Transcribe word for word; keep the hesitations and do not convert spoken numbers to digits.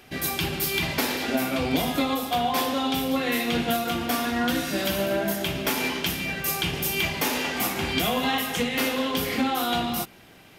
That I won't go all the way without a minor repair. I know that day will come.